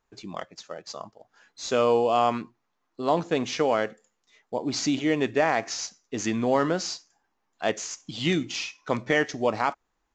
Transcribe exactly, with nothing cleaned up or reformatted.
markets, for example. So um, long thing short, what we see here in the DAX is enormous. It's huge compared to what happened